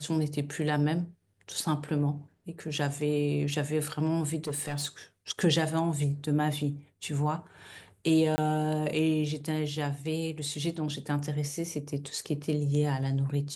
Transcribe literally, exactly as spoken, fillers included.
n'était plus la même, tout simplement. Et que j'avais, j'avais vraiment envie de faire ce que, ce que j'avais envie de ma vie, tu vois. Et, euh, et j'étais, j'avais, le sujet dont j'étais intéressée, c'était tout ce qui était lié à la nourriture.